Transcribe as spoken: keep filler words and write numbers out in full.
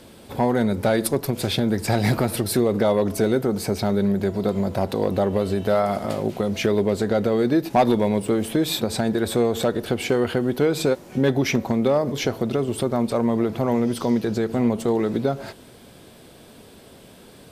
მოვლენა დაიწყო, თუმცა შემდეგ ძალიან კონსტრუქციულად გავაგრძელეთ, როდესაც რამდენიმე დეპუტატმა დატოვა დარბაზი და უკვე მსჯელობაზე გადავედით. მადლობა მოწვევისთვის და საინტერესო საკითხებს შევეხებით დღეს. მე გუში მქონდა შეხვედრა ზუსტად ამ წარმომადგენლებთან, რომლებიც კომიტეტზე იყვნენ მოწვეულები და